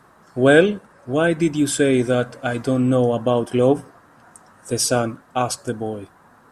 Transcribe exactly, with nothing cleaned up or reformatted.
“Well, why did you say that I don't know about love?” the sun asked the boy.